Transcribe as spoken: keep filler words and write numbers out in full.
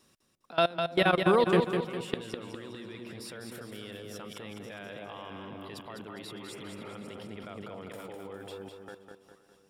Uh, yeah, rural gentrification is a really big concern for me, and it's something that um, is part of the research that I'm thinking about going forward.